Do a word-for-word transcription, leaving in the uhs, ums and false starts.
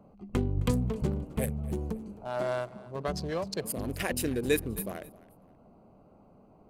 Hey, uh, whereabouts are you off to? So I'm catching the Lisbon flight.